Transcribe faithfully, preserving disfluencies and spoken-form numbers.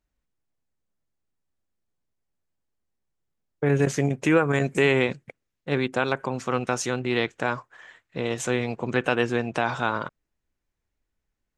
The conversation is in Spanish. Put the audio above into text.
Pues definitivamente evitar la confrontación directa. Eh, soy en completa desventaja